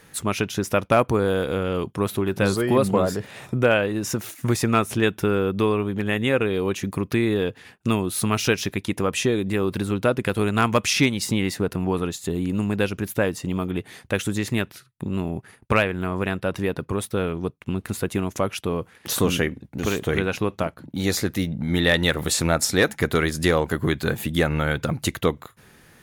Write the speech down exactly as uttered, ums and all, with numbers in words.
сумасшедшие стартапы э, просто улетают Заебали. в космос. Да, восемнадцать лет долларовые миллионеры, очень крутые, ну, сумасшедшие какие-то вообще делают результаты, которые нам вообще не снились в этом возрасте, и, ну, мы даже представить себе не могли. Так что здесь нет, ну, правильного варианта ответа, просто вот мы констатируем факт, что Слушай, про- произошло так. Если ты миллионер в восемнадцать лет, который сделал какую-то офигенную, там, TikTok